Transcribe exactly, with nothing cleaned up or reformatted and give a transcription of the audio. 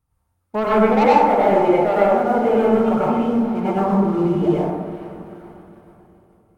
Por lo general, el director no tiene el único fin en el concluiría.